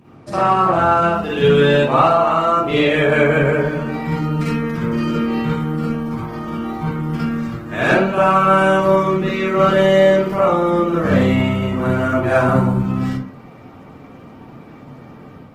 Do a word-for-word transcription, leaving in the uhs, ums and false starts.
사람들의 밤일 And I won't be running from the rain when I'm down